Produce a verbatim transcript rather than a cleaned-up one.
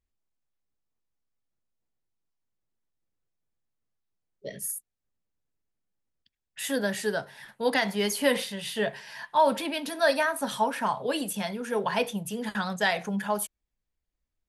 Yes。是的，是的，我感觉确实是。哦，这边真的鸭子好少。我以前就是我还挺经常在中超去。